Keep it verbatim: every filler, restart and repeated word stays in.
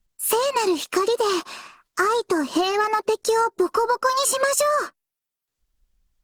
聖なる光で愛と平和の敵をボコボコにしましょう。